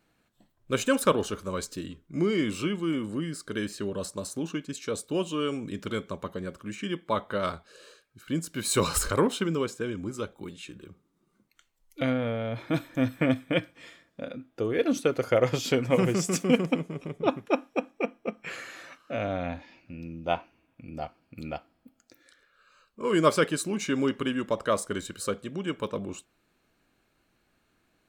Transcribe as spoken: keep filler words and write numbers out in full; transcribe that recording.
Начнем с хороших новостей. Мы живы, вы, скорее всего, раз нас слушаете сейчас тоже. Интернет нам пока не отключили, пока. В принципе, все. С хорошими новостями мы закончили. Ты уверен, что это хорошая новость? Да, да, да. Ну и на всякий случай мы превью подкаст, скорее всего, писать не будем, потому что